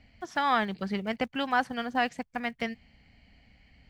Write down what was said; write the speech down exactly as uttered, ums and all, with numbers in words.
son y posiblemente plumas, uno no sabe exactamente